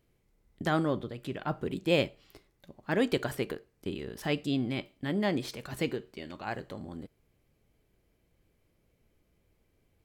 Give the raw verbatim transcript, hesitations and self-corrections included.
ダウンロードできるアプリで、歩いて稼ぐっていう、最近ね、何々して稼ぐっていうのがあると思うんです。